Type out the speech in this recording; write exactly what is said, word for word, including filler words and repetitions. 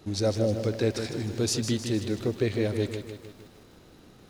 Nous avons peut-être une possibilité de coopérer avec